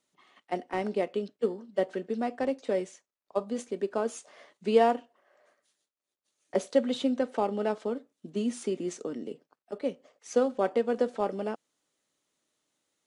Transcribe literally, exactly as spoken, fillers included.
and I'm getting two, that will be my correct choice. Obviously, because we are establishing the formula for these series only. Okay, so whatever the formula